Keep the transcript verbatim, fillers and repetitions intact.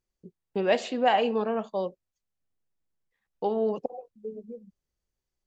ما يبقاش فيه بقى اي مراره خالص. وطبعا